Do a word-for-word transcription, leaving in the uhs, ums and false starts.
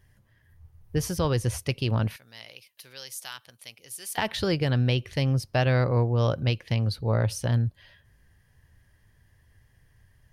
This is always a sticky one for me, to really stop and think, is this actually going to make things better or will it make things worse? And